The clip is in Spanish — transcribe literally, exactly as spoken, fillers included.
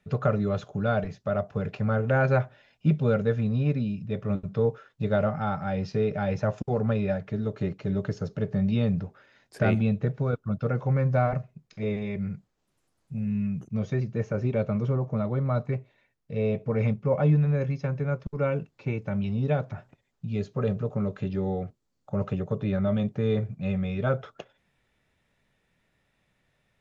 cardiovasculares para poder quemar grasa y poder definir y de pronto llegar a, a ese, a esa forma ideal que es lo que, que es lo que estás pretendiendo. Sí. También te puedo de pronto recomendar, em, mm, no sé si te estás hidratando solo con agua y mate, eh, por ejemplo, hay un energizante natural que también hidrata y es, por ejemplo, con lo que yo, con lo que yo cotidianamente eh, me hidrato.